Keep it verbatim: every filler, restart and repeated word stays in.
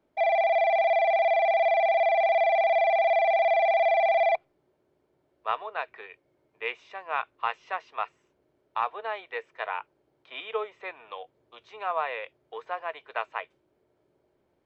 まもなく列車が発車します。危ないですから黄色い線の内側へお下がりください。